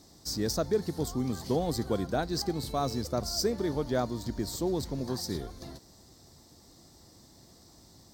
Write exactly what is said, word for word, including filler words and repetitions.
Se é saber que possuímos dons e qualidades que nos fazem estar sempre rodeados de pessoas como você.